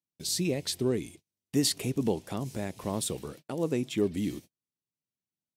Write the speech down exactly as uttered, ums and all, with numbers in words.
The C X three. This capable compact crossover elevates your view